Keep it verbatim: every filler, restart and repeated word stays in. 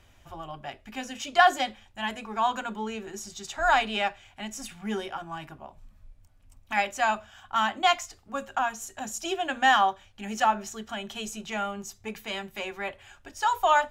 a little bit, because if she doesn't, then I think we're all going to believe that this is just her idea, and it's just really unlikable. All right, so uh, next with uh, uh, Stephen Amell, you know, he's obviously playing Casey Jones, big fan favorite, but so far